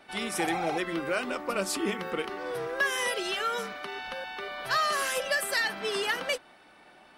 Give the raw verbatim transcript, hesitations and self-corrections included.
Aquí seré una débil rana para siempre. ¡Mario! ¡Ay, lo sabía! Me...